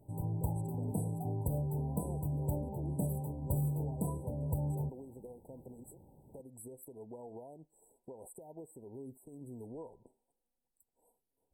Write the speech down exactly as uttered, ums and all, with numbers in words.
companies that exist that are well run, well established, that are really changing the world.